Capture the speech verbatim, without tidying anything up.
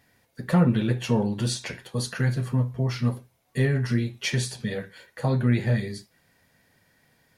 The current electoral district was created from a portion of Airdrie-Chestmere-Calgary-Hays.